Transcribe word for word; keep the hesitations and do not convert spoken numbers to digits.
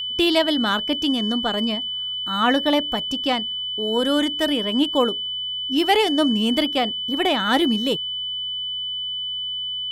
Multi level marketing എന്നും പറഞ്ഞ് ആളുകളെ പറ്റിക്കാൻ ഓരോരുത്തർ ഇറങ്ങിക്കോളും. ഇവരെയൊന്നും നിയന്ത്രിക്കാൻ ഇവിടെ ആരുമില്ലേ?